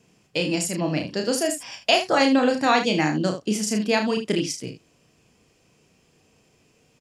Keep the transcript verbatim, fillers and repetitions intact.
en ese momento. Entonces, esto a él no lo estaba llenando y se sentía muy triste.